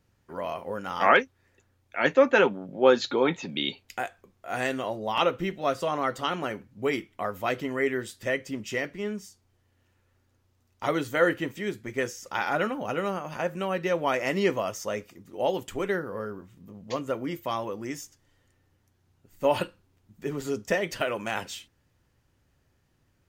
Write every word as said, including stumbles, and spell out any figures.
Raw or not. All right. I thought that it was going to be. I, and a lot of people I saw on our timeline, wait, are Viking Raiders tag team champions? I was very confused because I, I don't know. I don't know. I have no idea why any of us, like all of Twitter or the ones that we follow at least, thought it was a tag title match.